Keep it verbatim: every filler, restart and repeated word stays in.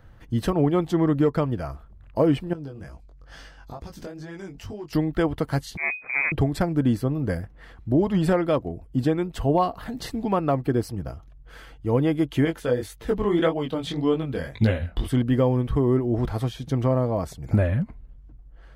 이천오 년쯤으로 기억합니다. 어유 십 년 됐네요. 아파트 단지에는 초, 중 때부터 같이 동창들이 있었는데 모두 이사를 가고 이제는 저와 한 친구만 남게 됐습니다. 연예계 기획사의 스텝으로 일하고 있던 친구였는데 네. 부슬비가 오는 토요일 오후 다섯 시쯤 전화가 왔습니다. 네.